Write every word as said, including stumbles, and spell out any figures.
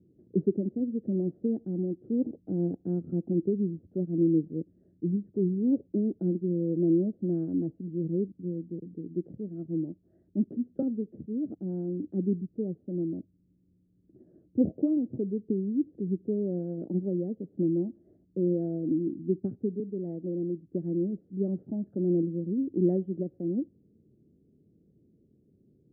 Et c'est comme ça que j'ai commencé à mon tour euh, à raconter des histoires à mes neveux, jusqu'au jour où un de ma nièce m'a, m'a suggéré de, de, de, d'écrire un roman. Donc l'histoire d'écrire euh, a débuté à ce moment. Pourquoi entre deux pays? Parce que j'étais euh, en voyage à ce moment, et euh, de part et d'autre de la, de la Méditerranée, aussi bien en France comme en Algérie, où là j'ai de la famille.